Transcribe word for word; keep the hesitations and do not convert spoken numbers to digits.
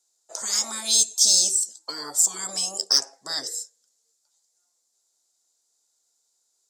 Primary teeth are forming at birth.